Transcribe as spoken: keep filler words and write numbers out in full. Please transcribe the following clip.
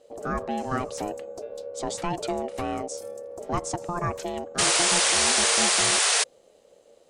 R B Leipzig. So stay tuned, fans. Let's support our team.